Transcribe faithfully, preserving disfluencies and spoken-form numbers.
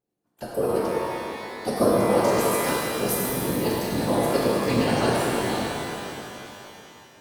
Такой вот, такой вот возраст, как просто мертвых миров, который примерно